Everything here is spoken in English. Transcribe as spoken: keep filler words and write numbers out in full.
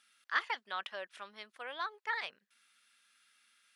I have not heard from him for a long time.